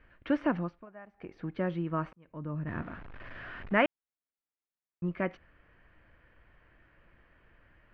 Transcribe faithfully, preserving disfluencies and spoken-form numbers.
čo sa v hospodárskej súťaži vlastne odohráva. Na podnikať